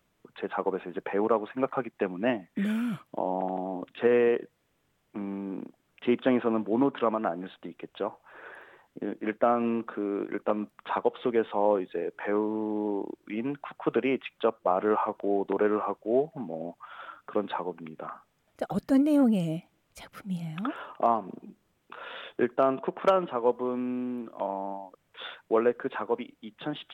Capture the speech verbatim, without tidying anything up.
제 작업에서 이제 배우라고 생각하기 때문에 네. 어, 제, 음, 제 입장에서는 모노 드라마는 아닐 수도 있겠죠. 일단 그 일단 작업 속에서 이제 배우인 쿠쿠들이 직접 말을 하고 노래를 하고 뭐 그런 작업입니다. 어떤 내용의 작품이에요? 아, 일단 쿠쿠라는 작업은 어 원래 그 작업이 이천십사